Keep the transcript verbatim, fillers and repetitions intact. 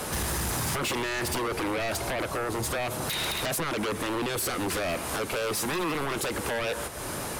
bunch of nasty looking rust particles and stuff. That's not a good thing. We know something's up, okay? So then you're going to want to take apart